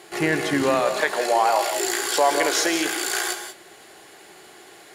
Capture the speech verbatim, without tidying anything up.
tend to uh, take a while. So I'm gonna see